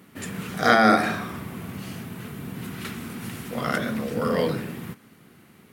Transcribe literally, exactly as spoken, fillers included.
Uh, why in the world?